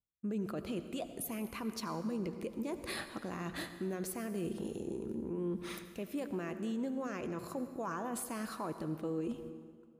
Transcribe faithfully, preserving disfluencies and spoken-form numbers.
mình có thể tiện sang thăm cháu mình được tiện nhất, hoặc là làm sao để cái việc mà đi nước ngoài nó không quá là xa khỏi tầm với.